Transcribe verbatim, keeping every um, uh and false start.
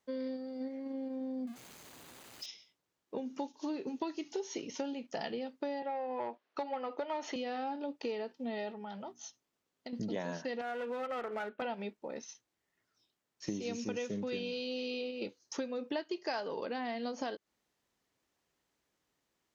Mm, un poco, un poquito sí, solitaria, pero como no conocía lo que era tener hermanos, entonces Ya, era algo normal para mí, pues. sí, sí, sí, Siempre sí entiendo. fui, fui muy platicadora en los